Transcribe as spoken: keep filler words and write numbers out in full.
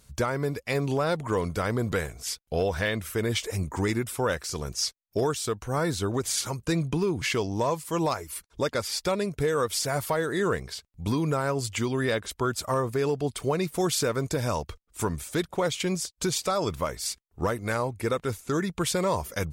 diamond, and lab-grown diamond bands, all hand-finished and graded for excellence. Or surprise her with something blue she'll love for life, like a stunning pair of sapphire earrings. Blue Nile's jewelry experts are available twenty-four seven to help, from fit questions to style advice. Right now, get up to thirty percent off at